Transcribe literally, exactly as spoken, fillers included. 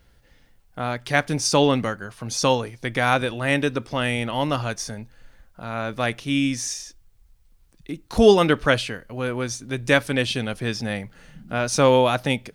Uh, Captain Sullenberger from Sully, the guy that landed the plane on the Hudson, uh, like he's cool under pressure was the definition of his name. Uh, so I think